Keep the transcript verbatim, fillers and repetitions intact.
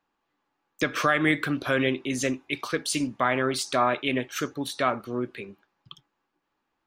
The primary component is an eclipsing binary star in a triple star grouping.